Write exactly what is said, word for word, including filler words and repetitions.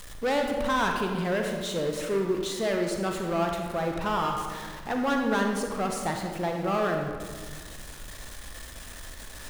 Round the park in Herefordshire, through which there is not a right-of-way path, and one runs across that of Llangorren.